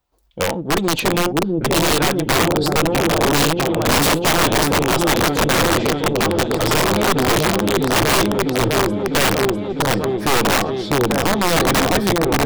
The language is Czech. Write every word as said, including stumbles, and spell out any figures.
Jo, kvůli něčemu lidi mají rádi protestanou a lidi mají rádi